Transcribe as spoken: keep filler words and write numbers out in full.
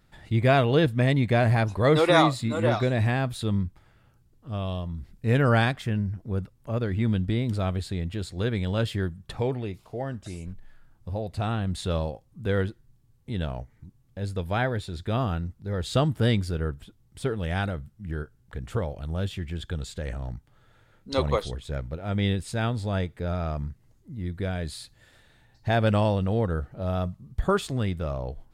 you got to live, man. You got to have groceries. No doubt, no You're going to have some um, interaction with other human beings, obviously, and just living, unless you're totally quarantined the whole time. So there's, you know, as the virus is gone, there are some things that are certainly out of your control, unless you're just going to stay home twenty-four seven. But, I mean, it sounds like um, you guys have it all in order. Uh, personally, though,